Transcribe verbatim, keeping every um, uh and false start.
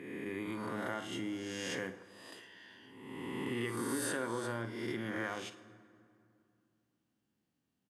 interagisce, e questa è la cosa che mi piace.